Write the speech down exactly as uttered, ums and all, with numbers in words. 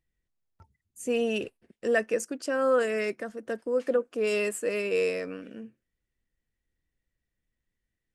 Sí, la que he escuchado de Café Tacuba creo que es em,